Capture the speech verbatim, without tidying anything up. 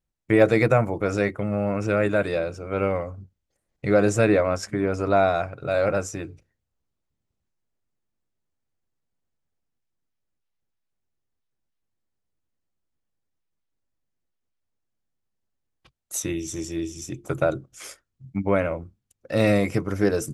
Fíjate que tampoco sé cómo se bailaría eso, pero igual estaría más curioso la, la de Brasil. Sí, sí, sí, sí, sí, total. Bueno, eh, ¿qué prefieres?